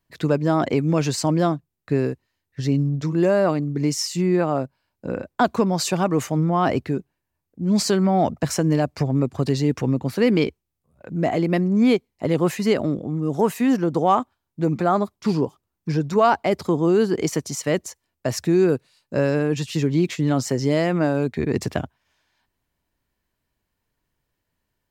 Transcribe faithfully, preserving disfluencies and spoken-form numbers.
que tout va bien. Et moi, je sens bien que j'ai une douleur, une blessure euh, incommensurable au fond de moi et que non seulement personne n'est là pour me protéger, pour me consoler, mais, mais elle est même niée, elle est refusée. On, on me refuse le droit de me plaindre toujours. Je dois être heureuse et satisfaite parce que euh, je suis jolie, que je suis née dans le seizième, euh, que, et cetera.